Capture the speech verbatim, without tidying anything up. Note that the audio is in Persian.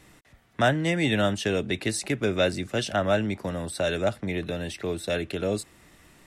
من نمیدونم چرا به کسی که به وظیفش عمل میکنه و سر وقت میره دانشگاه و سر کلاس